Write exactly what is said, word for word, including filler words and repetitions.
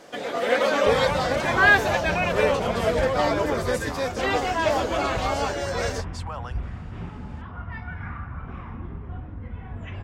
Swelling.